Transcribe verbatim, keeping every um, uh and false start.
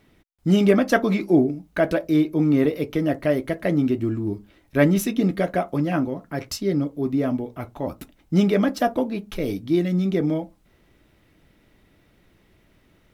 Nyinge machako gi O kata E ong'ere e Kenya kae kaka nyinge joluo. Ranyisi gin kaka Onyango, Atieno, Odhiambo, Akoth. Nyinge machako gi K gin nyinge mo